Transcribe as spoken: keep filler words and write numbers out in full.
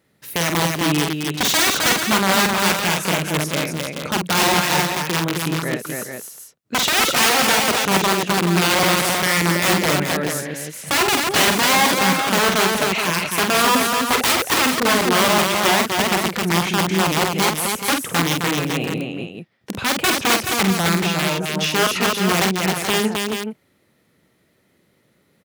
Family Feud. The show starts from another podcast interesting called Biohack Family Secrets. The show is all about the children who know sperm and donors. Some of several and horrible of hacks about, but that's time for a low health because of commercial D N A hits like twenty-three and me. The podcast starts from bombshells and shows how genetic testing